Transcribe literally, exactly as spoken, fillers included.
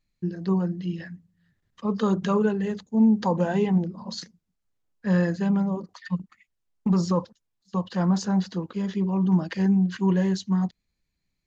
الدول دي يعني. بفضل الدولة اللي هي تكون طبيعية من الأصل. آه زي ما أنا قلت تركيا. بالظبط. بالظبط، يعني مثلا في تركيا في برضه مكان في ولاية اسمها